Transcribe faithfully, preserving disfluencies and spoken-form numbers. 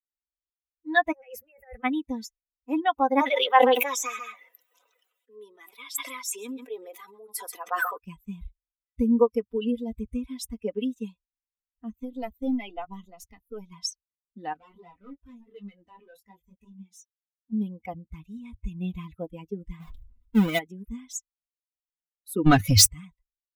No tengáis miedo, hermanitos. Él no podrá derribar mi casa. Mi madrastra siempre me da mucho trabajo que hacer. Tengo que pulir la tetera hasta que brille, hacer la cena y lavar las cazuelas, lavar la ropa y remendar los calcetines. Me encantaría tener algo de ayuda. ¿Me ayudas? Su Majestad,